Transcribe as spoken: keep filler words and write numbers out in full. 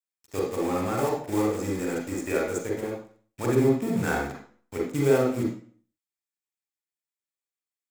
Tudtam volna már akkor az ingyenes tisztjátészteken, magyarul tudnánk, hogy kivel ki.